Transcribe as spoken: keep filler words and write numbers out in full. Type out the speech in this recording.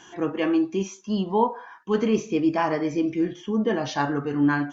propriamente estivo, potresti evitare ad esempio il sud e lasciarlo per un altro